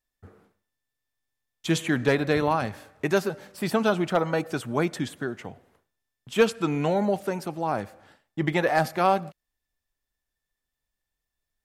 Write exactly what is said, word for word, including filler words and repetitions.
Just your day-to-day life. It doesn't, see, sometimes we try to make this way too spiritual. Just the normal things of life. You begin to ask God,